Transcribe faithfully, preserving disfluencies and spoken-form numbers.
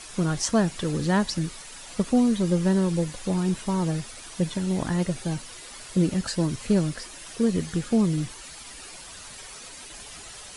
when I slept or was absent, the forms of the venerable blind father, the gentle Agatha, and the excellent Felix flitted before me.